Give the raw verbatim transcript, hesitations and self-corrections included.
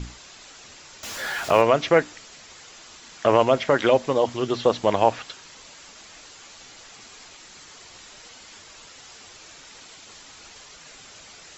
Aber manchmal, aber manchmal glaubt man auch nur das, was man hofft.